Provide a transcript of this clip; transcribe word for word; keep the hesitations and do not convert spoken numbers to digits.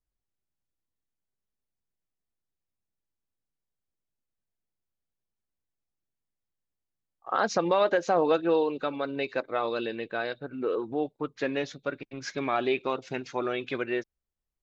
हाँ, संभवत ऐसा होगा कि वो उनका मन नहीं कर रहा होगा लेने का, या फिर ल- वो खुद चेन्नई सुपर किंग्स के मालिक और फैन फॉलोइंग की वजह से